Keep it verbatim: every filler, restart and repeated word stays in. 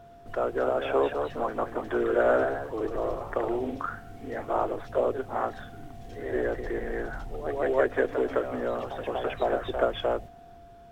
tárgyalások, majd napon dől el, hogy a tagunk milyen választ ad, hát é er té-nél vagy kell folytatni a sportos pályafutását.